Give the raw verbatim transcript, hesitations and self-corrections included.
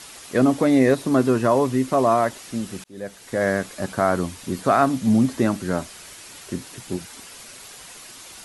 Eu não conheço, mas eu já ouvi falar que sim, que ele é, que é, é caro. Isso há muito tempo já. Que, tipo,